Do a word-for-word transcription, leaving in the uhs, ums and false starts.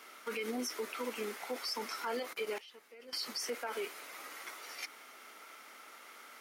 Organisent autour d'une cour centrale et la chapelle sont séparées.